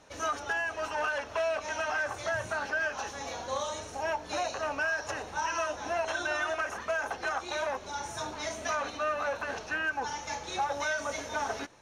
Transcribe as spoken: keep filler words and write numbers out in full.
Nós temos um reitor que não respeita a gente, compromete e não cumpre nenhuma espécie de acordo. Nós não resistimos ao lema de Garcia.